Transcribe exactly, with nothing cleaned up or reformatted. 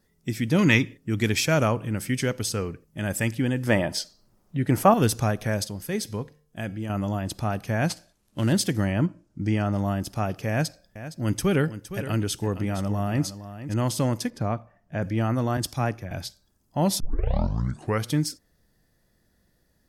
If you donate, you'll get a shout out in a future episode, and I thank you in advance. You can follow this podcast on Facebook at Beyond the Lines Podcast, on Instagram, Beyond the Lines Podcast, on Twitter, on Twitter at underscore Beyond the Lines, and also on TikTok at Beyond the Lines Podcast. Also, questions?